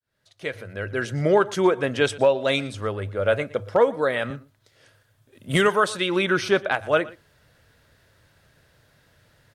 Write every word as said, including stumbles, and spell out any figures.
Kiffin. There, there's more to it than just, well, Lane's really good. I think the program, university leadership, athletic